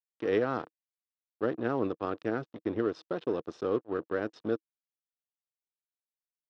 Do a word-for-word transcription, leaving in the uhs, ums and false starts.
A I. Right now in the podcast, you can hear a special episode where Brad Smith